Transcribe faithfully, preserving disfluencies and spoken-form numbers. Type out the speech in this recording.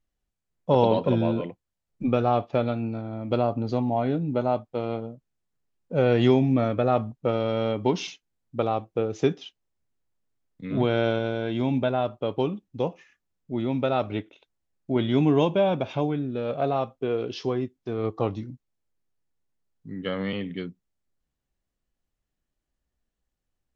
اه، بتضرب ال... عضلة. بلعب فعلا. آه، بلعب نظام معين. بلعب آه، آه، يوم آه، بلعب آه، بوش. بلعب آه، صدر. امم. ويوم بلعب بول ظهر. ويوم بلعب رجل. واليوم الرابع بحاول آه، ألعب آه، شوية آه، كارديو. جميل جدا.